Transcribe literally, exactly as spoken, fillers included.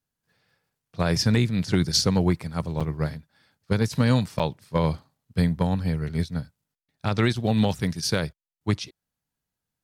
place. And even through the summer, we can have a lot of rain. But it's my own fault for being born here, really, isn't it? Uh, there is one more thing to say, which